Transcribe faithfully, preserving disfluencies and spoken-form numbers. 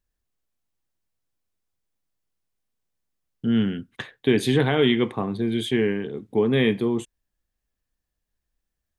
嗯，对，其实还有一个螃蟹，就是国内都